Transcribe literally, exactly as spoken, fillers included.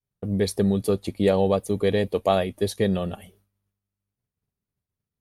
Beste multzo txikiago batzuk ere topa daitezke nonahi.